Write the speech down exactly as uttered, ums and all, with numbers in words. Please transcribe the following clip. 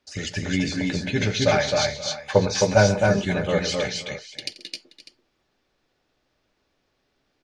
Master's degrees in computer science from Stanford University.